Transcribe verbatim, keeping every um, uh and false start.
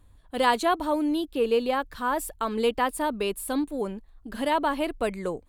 राजाभाऊंनी केलेल्या खास आमलेटाचा बेत संपवून घराबाहेर पडलो.